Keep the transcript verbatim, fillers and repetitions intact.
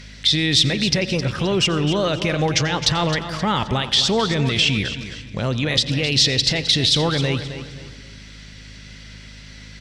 is maybe taking a closer look at a more drought-tolerant crop like sorghum this year. Well, U S D A says Texas sorghum, they